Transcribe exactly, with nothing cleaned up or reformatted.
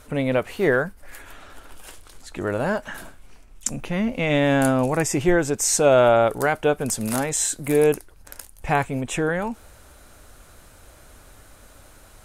Putting it up here. Let's get rid of that. Okay, and what I see here is it's uh, wrapped up in some nice, good packing material.